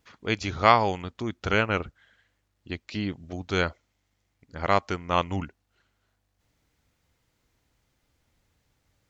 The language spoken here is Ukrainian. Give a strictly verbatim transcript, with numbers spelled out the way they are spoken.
Еді Гау не той тренер, який буде грати на нуль.